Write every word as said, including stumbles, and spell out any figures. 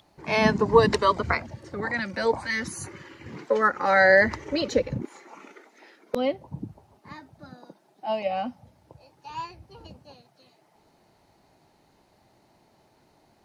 and the wood to build the frame. So we're gonna build this for our meat chickens. Wood? Apple. Oh yeah.